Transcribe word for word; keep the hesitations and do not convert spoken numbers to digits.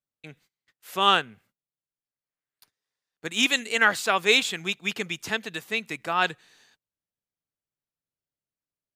fun. But even in our salvation, we, we can be tempted to think that God